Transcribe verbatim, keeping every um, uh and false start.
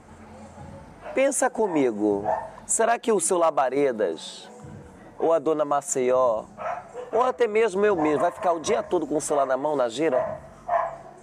Pensa comigo, será que o seu Labaredas, ou a dona Maceió, ou até mesmo eu mesmo, vai ficar o dia todo com o celular na mão, na gira?